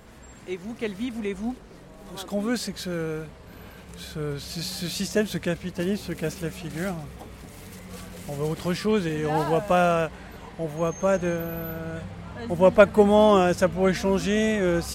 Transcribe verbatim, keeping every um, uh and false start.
Et vous, quelle vie voulez-vous ? Ce qu'on veut, c'est que ce, ce, ce système, ce capitalisme se casse la figure. On veut autre chose et on voit pas, on voit pas de, on voit pas comment ça pourrait changer.